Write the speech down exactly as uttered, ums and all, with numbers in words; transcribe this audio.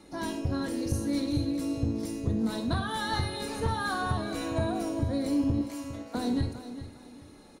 I can't you see, when my mind's eye roving, I know